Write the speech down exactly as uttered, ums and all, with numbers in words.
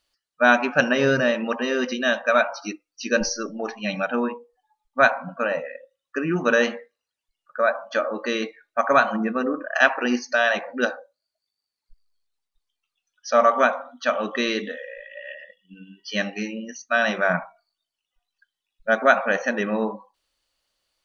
Và cái phần layer này, một layer chính là các bạn chỉ chỉ cần sử dụng một hình ảnh mà thôi. Các bạn có thể click vào đây, các bạn chọn OK, hoặc các bạn nhấn vào nút Apply Style này cũng được. Sau đó các bạn chọn OK để chèn cái style này vào. Và các bạn có thể xem demo.